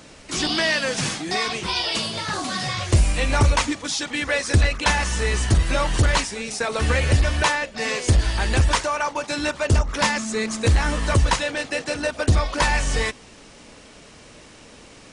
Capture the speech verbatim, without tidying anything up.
Your manners, you hear me? And all the people should be raising their glasses. Flow crazy, celebrating the madness. I never thought I would deliver no classics. Then I hooked up with them and they delivered no classics.